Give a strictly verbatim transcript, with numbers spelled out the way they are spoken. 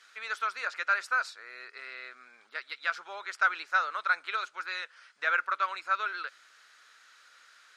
¿Qué ha vivido estos días? ¿Qué tal estás? Eh, eh, ya, ya, ya supongo que estabilizado, ¿no? Tranquilo después de, de haber protagonizado el...